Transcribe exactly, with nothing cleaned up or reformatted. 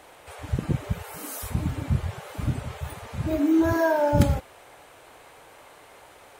Mama.